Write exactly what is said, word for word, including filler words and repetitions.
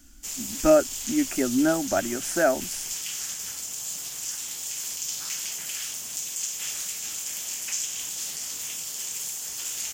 but you killed nobody yourselves.